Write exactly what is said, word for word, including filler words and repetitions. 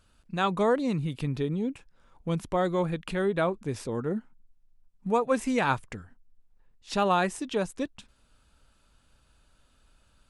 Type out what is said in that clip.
"Now, guardian," he continued, when Spargo had carried out this order, "what was he after? Shall I suggest it?"